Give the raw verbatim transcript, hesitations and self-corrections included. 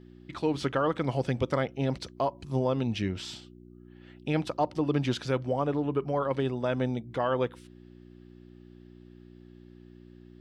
the cloves, the garlic, and the whole thing, but then I amped up the lemon juice. Amped up the lemon juice because I wanted a little bit more of a lemon garlic